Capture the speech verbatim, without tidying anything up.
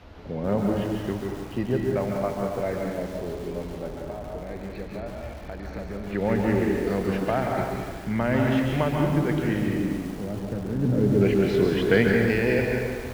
com ambos. Eu queria dar um passo atrás no nosso, no nosso bate-papo, né? A gente já está ali sabendo de onde ambos partem, mas uma dúvida que eu acho que a grande maioria das pessoas tem é